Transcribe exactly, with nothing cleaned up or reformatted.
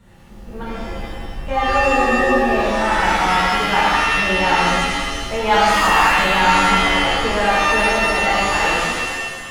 มันแก้ด้วยทุ่มเทมากที่แบบพยายามพยายามสอนพยายามคือเวลาเพื่อนจะได้ใช้